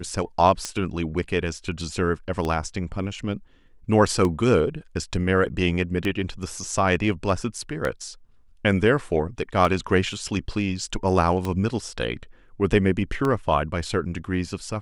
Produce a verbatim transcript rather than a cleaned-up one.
so obstinately wicked as to deserve everlasting punishment, nor so good as to merit being admitted into the society of blessed spirits, and therefore that God is graciously pleased to allow of a middle state, where they may be purified by certain degrees of suffering.